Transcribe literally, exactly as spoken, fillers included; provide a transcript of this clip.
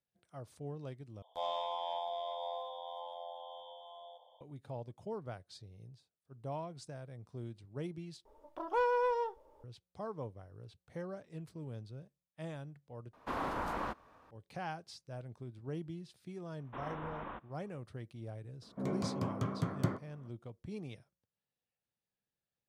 our four-legged level, what we call the core vaccines. For dogs, that includes rabies, parvovirus, parainfluenza, and bordeaux. For cats, that includes rabies, feline viral rhinotracheitis, calicium, and panleukopenia.